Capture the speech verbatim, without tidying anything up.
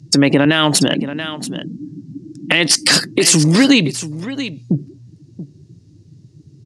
to make an announcement. Make an announcement. And it's it's really it's really